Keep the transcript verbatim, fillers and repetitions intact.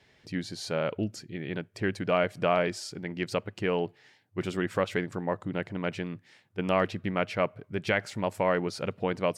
It uses uh, ult in, in a tier two dive, dies, and then gives up a kill, which was really frustrating for Markoon, I can imagine. The Gnar G P matchup, the Jax from Alphari was at a point about